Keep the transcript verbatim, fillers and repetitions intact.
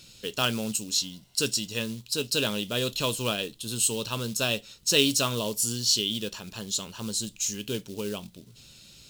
北大联盟主席这几天这这两个礼拜又跳出来，就是说他们在这一张劳资协议的谈判上，他们是绝对不会让步。